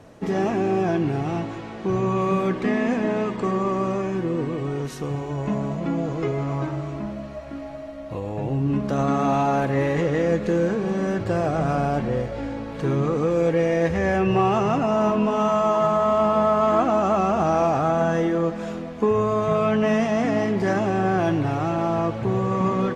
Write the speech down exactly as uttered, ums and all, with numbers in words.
Dana Buddha Guru So Om Tare Tare Ture Mama Yu Pune Jana Buddha